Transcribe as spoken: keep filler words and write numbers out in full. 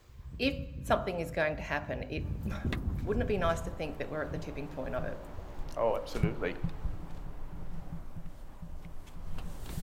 If something is going to happen, it wouldn't it be nice to think that we're at the tipping point of it? Oh, absolutely.